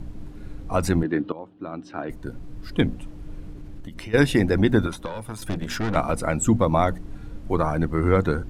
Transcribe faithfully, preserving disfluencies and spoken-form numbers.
Als er mir den Dorfplan zeigte. Stimmt. Die Kirche in der Mitte des Dorfes finde ich schöner als ein Supermarkt oder eine Behörde